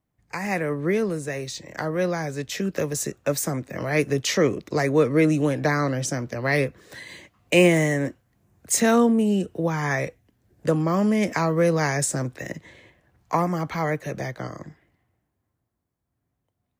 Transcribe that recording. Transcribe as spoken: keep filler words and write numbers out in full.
I had a realization. I realized the truth of a, of something, right? The truth, like what really went down or something, right? And tell me why the moment I realized something, all my power cut back on.